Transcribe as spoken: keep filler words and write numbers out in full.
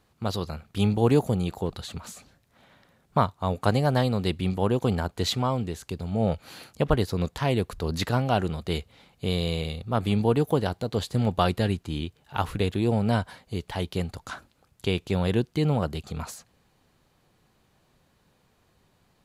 まあそうだな、貧乏旅行に行こうとします。まあお金がないので貧乏旅行になってしまうんですけども、やっぱりその体力と時間があるので、えー、まあ貧乏旅行であったとしてもバイタリティ溢れるような、えー、体験とか経験を得るっていうのができます。